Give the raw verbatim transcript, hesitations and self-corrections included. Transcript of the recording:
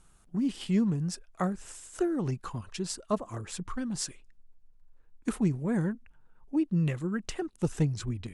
We humans are thoroughly conscious of our supremacy. If we weren't, we'd never attempt the things we do.